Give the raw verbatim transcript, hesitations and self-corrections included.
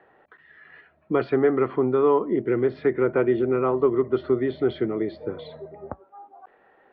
Va ser membre fundador i primer secretari general del Grup d'Estudis Nacionalistes.